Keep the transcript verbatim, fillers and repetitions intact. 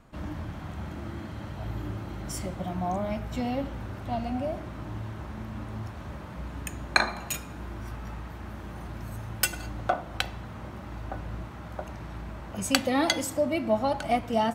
इसके ऊपर हम और एक जो है डालेंगे। इसी तरह इसको भी बहुत एहतियात